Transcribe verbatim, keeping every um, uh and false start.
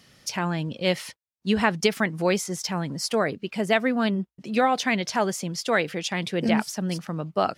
telling if you have different voices telling the story, because everyone, you're all trying to tell the same story if you're trying to adapt something from a book.